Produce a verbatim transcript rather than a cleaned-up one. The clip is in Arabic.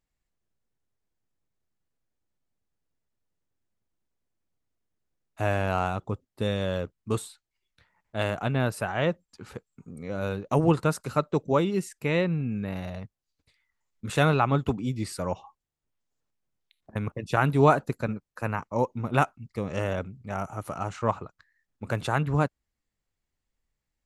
آه كنت آه بص. آه انا ساعات في آه اول تاسك خدته كويس كان آه مش انا اللي عملته بايدي الصراحه. يعني ما كانش عندي وقت، كان كان ع- أو- م- لا ك- آه هف- هشرح لك. ما كانش عندي وقت.